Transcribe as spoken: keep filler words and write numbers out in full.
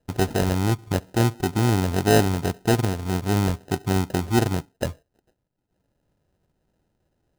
Pesele mitmed tuntud inimesed öelnud, et terve elu tunnetad neid ei hirmuta.